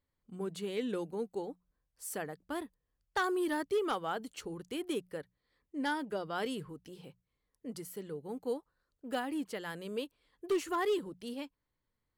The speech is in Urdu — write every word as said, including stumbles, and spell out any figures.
مجھے لوگوں کو سڑک پر تعمیراتی مواد چھوڑتے دیکھ کر ناگواری ہوتی ہے جس سے لوگوں کو گاڑی چلانے میں دشواری ہوتی ہے۔